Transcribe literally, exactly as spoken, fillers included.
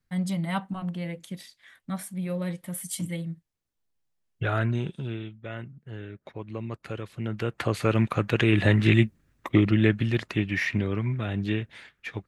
Bence ne yapmam gerekir? Nasıl bir yol haritası çizeyim? Yani e, ben e, kodlama tarafını da tasarım kadar eğlenceli görülebilir diye düşünüyorum. Bence çok